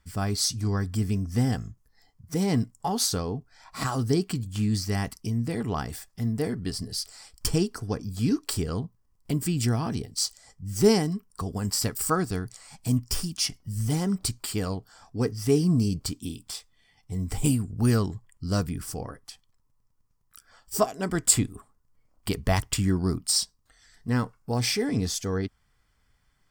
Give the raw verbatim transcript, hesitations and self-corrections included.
advice you are giving them. Then also how they could use that in their life and their business. Take what you kill and feed your audience. Then go one step further and teach them to kill what they need to eat. And they will love you for it. Thought number two, get back to your roots. Now, while sharing his story,